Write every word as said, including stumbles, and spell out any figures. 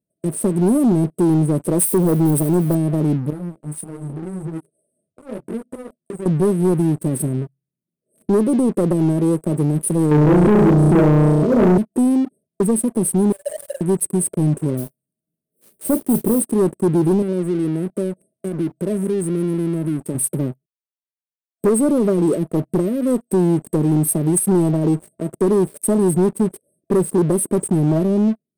Ak však nie nad tým, že trestuhodne zanedbávali Boha a svojich blížnych, ale preto, že Boh je víťazom. Nebudú teda nariekať na svoju blížnosť, ale nad tým, že sa to s nimi tragicky skončilo. Všetky prostriedky by vynaložili na to, aby prehru zmenili na víťazstvo. Pozorovali, ako práve tí, ktorým sa vysmievali a ktorých chceli zničiť, prešli bezpečne morom